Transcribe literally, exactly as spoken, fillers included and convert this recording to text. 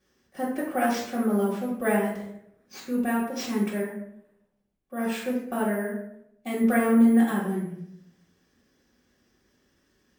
Cut the crust from a loaf of bread, scoop out the center, brush with butter, and brown in the oven.